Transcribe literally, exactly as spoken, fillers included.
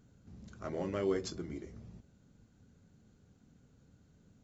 I'm on my way to the meeting.